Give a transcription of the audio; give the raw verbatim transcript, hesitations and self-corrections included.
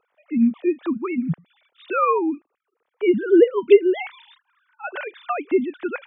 into to win. So it's a little bit less. I'm not excited just because I